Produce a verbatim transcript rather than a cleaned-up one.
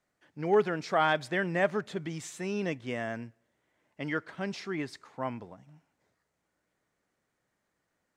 northern tribes, they're never to be seen again, and your country is crumbling.